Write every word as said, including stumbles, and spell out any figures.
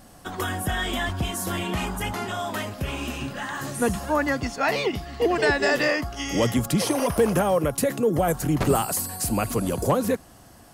Smartphone ya Kiswahili unadadeki. Wagiftisha wapendao na Tecno Y three Plus, smartphone ya kwanza